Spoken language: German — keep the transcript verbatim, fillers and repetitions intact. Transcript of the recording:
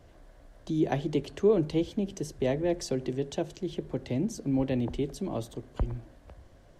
Die Architektur und Technik des Bergwerks sollte wirtschaftliche Potenz und Modernität zum Ausdruck bringen.